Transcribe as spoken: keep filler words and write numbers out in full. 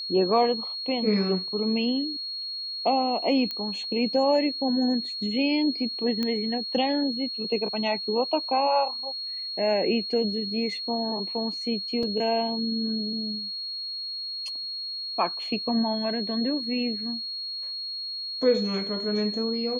E agora, de repente, dou Yeah. por mim a, a ir para um escritório com um monte de gente e depois imagina o trânsito, vou ter que apanhar aqui o autocarro, ah, e todos os dias para um, para um sítio da, hum, pá, que fica uma hora de onde eu vivo. Pois não é propriamente ali ao